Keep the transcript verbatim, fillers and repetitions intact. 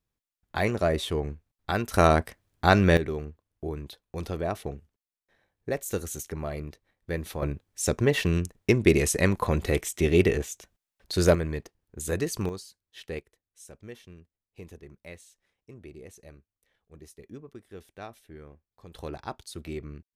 Einreichung, Antrag, Anmeldung und Unterwerfung. Letzteres ist gemeint, wenn von Submission im B D S M-Kontext die Rede ist. Zusammen mit Sadismus steckt Submission hinter dem S in B D S M und ist der Überbegriff dafür, Kontrolle abzugeben